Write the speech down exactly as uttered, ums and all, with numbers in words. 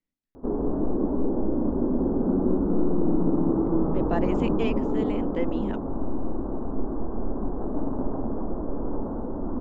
Me parece excelente, mija.